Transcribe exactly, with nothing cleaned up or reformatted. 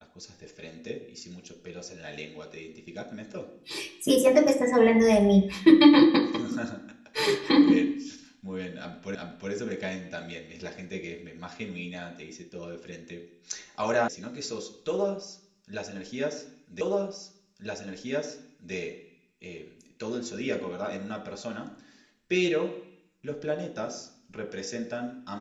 las cosas de frente y sin muchos pelos en la lengua. ¿Te identificas con esto? Sí, siento que estás hablando de mí. Muy bien, muy bien. Por, por eso me caen también. Es la gente que es más genuina, te dice todo de frente. Ahora, sino que sos todas las energías de todas las energías de eh, todo el zodíaco, ¿verdad? En una persona, pero los planetas representan